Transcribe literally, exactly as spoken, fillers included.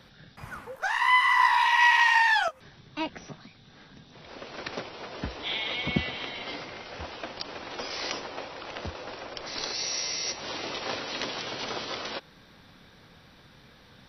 Excellent.